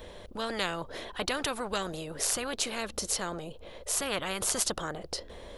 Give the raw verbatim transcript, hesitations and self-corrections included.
Well, no, I don't overwhelm you. Say what you have to tell me. Say it, I insist upon it.